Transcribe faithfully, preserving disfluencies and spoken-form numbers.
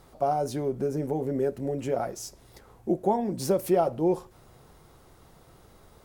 paz e o desenvolvimento mundiais. O quão desafiador